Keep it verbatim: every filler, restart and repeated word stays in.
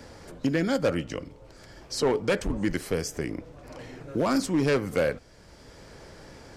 in another region. So that would be the first thing. Once we have that,